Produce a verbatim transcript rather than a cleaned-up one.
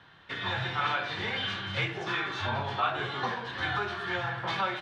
다 같이 에이즈 많이 이뻐주시면 감사하겠습니다.